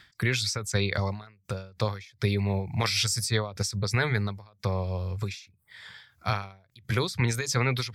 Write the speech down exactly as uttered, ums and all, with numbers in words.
скоріш за все, цей елемент того, що ти йому можеш асоціювати себе з ним, він набагато вищий. А, і плюс, мені здається, вони дуже